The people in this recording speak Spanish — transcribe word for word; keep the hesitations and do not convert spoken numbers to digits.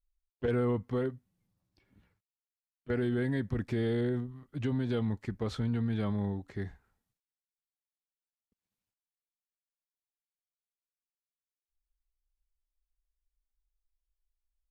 Pero, pe- pero, y venga, ¿y por qué yo me llamo? ¿Qué pasó en yo me llamo? ¿O qué?